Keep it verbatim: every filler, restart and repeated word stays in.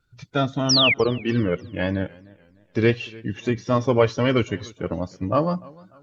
Bittikten sonra ne yaparım bilmiyorum. Yani direkt yüksek lisansa başlamayı da çok istiyorum aslında ama